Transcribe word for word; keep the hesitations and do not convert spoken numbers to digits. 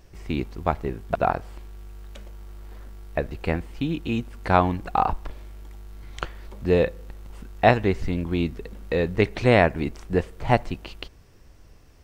see it what it does. As you can see, it count up the everything with uh, declared with the static key.